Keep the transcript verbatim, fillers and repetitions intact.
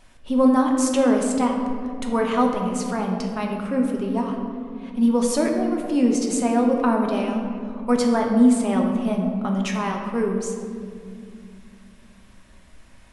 He will not stir a step toward helping his friend to find a crew for the yacht, and he will certainly refuse to sail with Armadale or to let me sail with him on the trial cruise.